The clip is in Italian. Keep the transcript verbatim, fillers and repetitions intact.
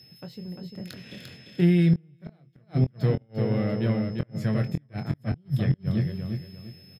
Facilmente. E appunto abbiamo, abbiamo, siamo partiti da famiglia.